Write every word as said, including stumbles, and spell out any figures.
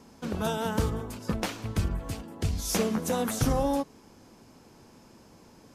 Sometimes strong.